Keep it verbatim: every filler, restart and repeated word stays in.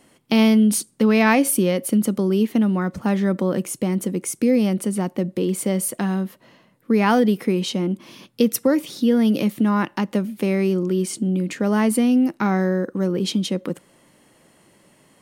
And the way I see it, since a belief in a more pleasurable, expansive experience is at the basis of reality creation, it's worth healing, if not at the very least neutralizing our relationship with